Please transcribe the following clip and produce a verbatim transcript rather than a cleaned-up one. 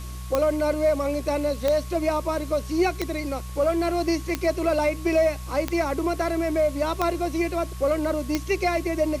පොළොන්නරුවේ මං හිතන්නේ ශ්‍රේෂ්ඨ ව්‍යාපාරිකෝ සීයක් විතර ඉන්නවා. පොළොන්නරුව දිස්ත්‍රික්කය තුල ලයිට් බිලේ අයිතිය අඩුම තරමේ මේ ව්‍යාපාරිකෝ සීයටවත් පොළොන්නරුව දිස්ත්‍රික්කයේ අයිතිය දෙන්න